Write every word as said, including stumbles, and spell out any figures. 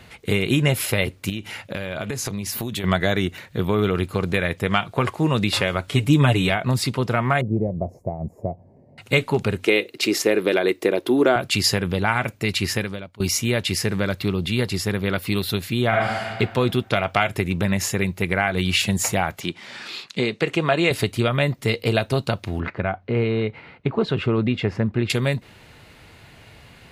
E in effetti, eh, adesso mi sfugge, magari eh, voi ve lo ricorderete, ma qualcuno diceva che di Maria non si potrà mai dire abbastanza. Ecco perché ci serve la letteratura, ci serve l'arte, ci serve la poesia, ci serve la teologia, ci serve la filosofia e poi tutta la parte di benessere integrale, gli scienziati, eh, perché Maria effettivamente è la tota pulcra, e, e questo ce lo dice semplicemente